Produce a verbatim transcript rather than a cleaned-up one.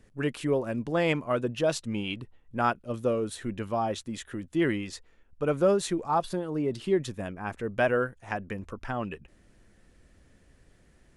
Ridicule and blame are the just meed, not of those who devised these crude theories, but of those who obstinately adhered to them after better had been propounded.